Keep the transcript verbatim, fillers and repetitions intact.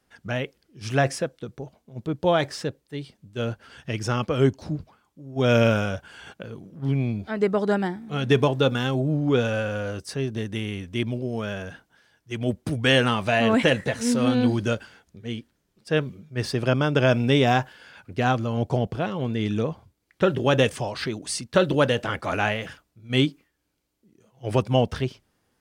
Bien, je ne l'accepte pas. On ne peut pas accepter, de, exemple, un coup ou, euh, ou une, un débordement. Un débordement ou euh, tu sais, des, des, des mots euh, des mots poubelles envers oui. telle personne. Mm-hmm. ou de, mais, mais c'est vraiment de ramener à, regarde, là, on comprend, on est là. Tu as le droit d'être fâché aussi. Tu as le droit d'être en colère, mais on va te montrer